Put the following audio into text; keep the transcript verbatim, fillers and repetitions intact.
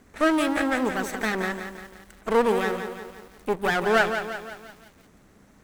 พวกนี้นั่งนั่งอยู่บนสถานะรู้หรือยังหยุดยาวด้วย